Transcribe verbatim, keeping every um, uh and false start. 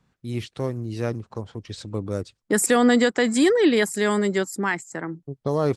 И что нельзя ни в коем случае с собой брать? Если он идет один или если он идет с мастером? Ну, давай